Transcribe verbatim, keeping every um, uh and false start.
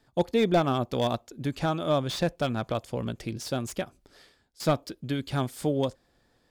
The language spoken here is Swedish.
Och det är bland annat då att du kan översätta den här plattformen till svenska. Så att du kan få